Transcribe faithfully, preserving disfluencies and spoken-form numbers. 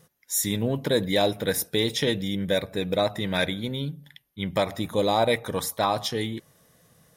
Si nutre di altre specie di invertebrati marini, in particolare crostacei.